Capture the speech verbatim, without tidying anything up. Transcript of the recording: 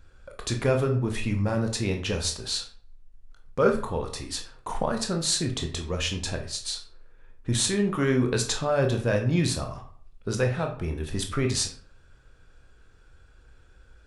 to govern with humanity and justice, both qualities quite unsuited to Russian tastes, who soon grew as tired of their new Tsar as they had been of his predecessor.